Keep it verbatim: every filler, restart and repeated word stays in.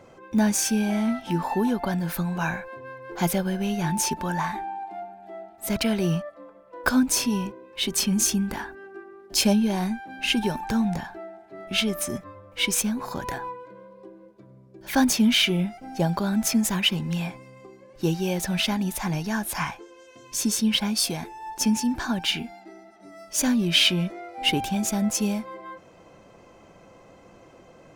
那些与湖有关的风味儿还在微微扬起波澜。在这里，空气是清新的，泉源是涌动的，日子是鲜活的。放晴时，阳光清洒水面，爷爷从山里采来药材，细心筛选，精心泡制。下雨时，水天相接，